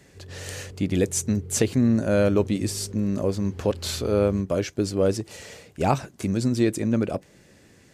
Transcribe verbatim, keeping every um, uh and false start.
Die, die letzten Zechen-Lobbyisten äh, aus dem Pott äh, beispielsweise, ja, die müssen sich jetzt eben damit ab